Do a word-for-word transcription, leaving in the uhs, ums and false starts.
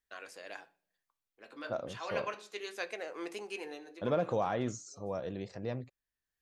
على سعرها. لكن ما لا مش مش هقول لك برضه شرط. تشتري مثلا كده ميتين جنيه، لان دي خلي برضه بالك، هو ممكن عايز، تكون. هو اللي بيخليه يعمل كده